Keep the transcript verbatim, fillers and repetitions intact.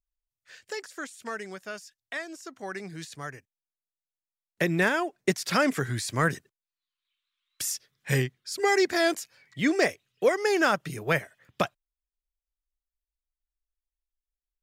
Thanks for smarting with us and supporting Who Smarted. And now it's time for Who Smarted. Psst, hey, Smarty Pants, you may or may not be aware,